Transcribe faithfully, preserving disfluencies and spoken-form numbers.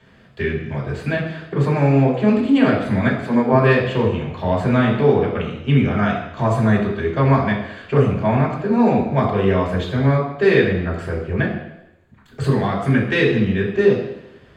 っていうのはですね、その基本的にはそのね、その場で商品を買わせないと、やっぱり意味がない、買わせないとというか、まあね、商品買わなくても、まあ問い合わせしてもらって、連絡先をね、それを集めて手に入れて、